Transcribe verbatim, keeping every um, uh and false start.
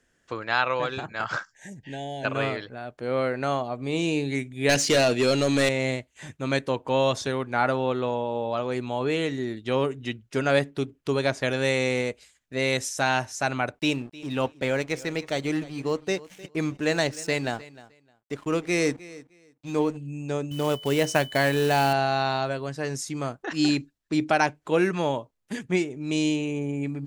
Fue un árbol, no. No, terrible. No, la peor, no. A mí, gracias a Dios, no me, no me tocó ser un árbol o algo inmóvil. Yo, yo, yo una vez tu, tuve que hacer de, de Sa, San Martín y lo peor es que se me cayó el bigote en plena escena. Te juro que no, no, no me podía sacar la vergüenza de encima. Y, y para colmo, mi, mi,